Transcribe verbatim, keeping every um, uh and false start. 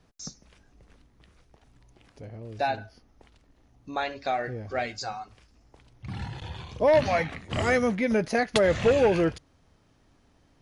The hell is that this? Minecart yeah. rides on. Oh my! I am getting attacked by a bulldozer.